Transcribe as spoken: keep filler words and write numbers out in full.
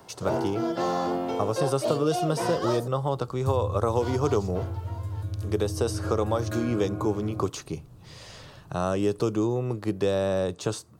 čtvrti. A vlastně zastavili jsme se u jednoho takového rohového domu, kde se shromažďují venkovní kočky. Je to dům, kde čas,